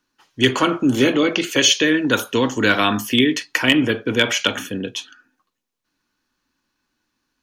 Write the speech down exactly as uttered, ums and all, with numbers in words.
Wir konnten sehr deutlich feststellen, dass dort, wo der Rahmen fehlt, kein Wettbewerb stattfindet.